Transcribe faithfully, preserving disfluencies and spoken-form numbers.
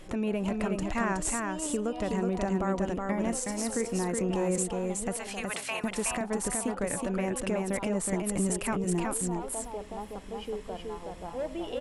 the meeting had come to pass, he looked at Henry Dunbar with an earnest, scrutinizing gaze, as if he would fain have discovered the secret of the man's guilt or innocence in his countenance.